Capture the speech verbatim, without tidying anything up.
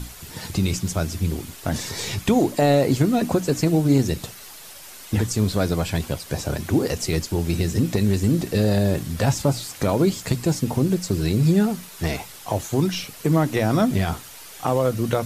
Die nächsten zwanzig Minuten. Danke. Du, äh, ich will mal kurz erzählen, wo wir hier sind. Ja. Beziehungsweise wahrscheinlich wäre es besser, wenn du erzählst, wo wir hier sind, denn wir sind äh, das, was, glaube ich, kriegt das ein Kunde zu sehen hier? Nee. Auf Wunsch immer gerne. Ja. Aber du darfst